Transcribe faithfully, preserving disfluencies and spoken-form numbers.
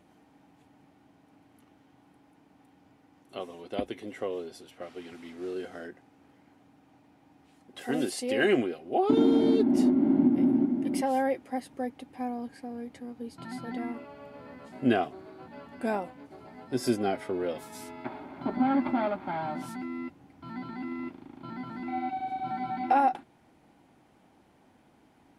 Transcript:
Although without the controller, this is probably going to be really hard. Turn the steering wheel. What? Accelerate, press brake to pedal, accelerate to release to slow down. No. Go. This is not for real. Prepare to qualify. Uh.